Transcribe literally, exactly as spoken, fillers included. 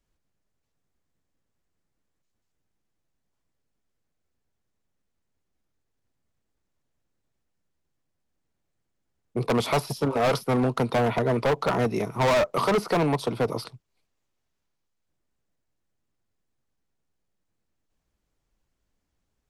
انت مش حاسس ان ارسنال ممكن تعمل حاجه؟ متوقع عادي يعني. هو خلص كام الماتش اللي فات اصلا؟